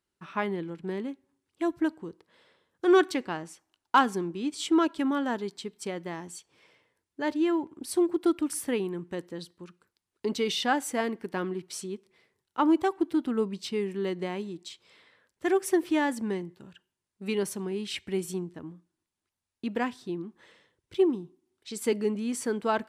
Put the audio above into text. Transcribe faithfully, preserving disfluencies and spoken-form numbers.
hainelor mele i-au plăcut. În orice caz, a zâmbit și m-a chemat la recepția de azi. Dar eu sunt cu totul străin în Petersburg. În cei șase ani cât am lipsit, am uitat cu totul obiceiurile de aici. Te rog să-mi fii azi mentor. Vino să mă iei și prezintă-mă. Ibrahim primi și se gândi să întoarcă